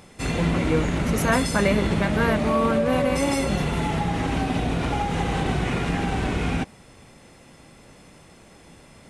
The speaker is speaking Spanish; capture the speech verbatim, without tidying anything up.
mayor. Si sabes cuál es el que canto de volveré.